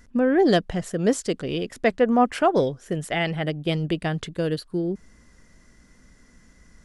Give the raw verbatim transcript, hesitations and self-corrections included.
Marilla pessimistically expected more trouble since Anne had again begun to go to school.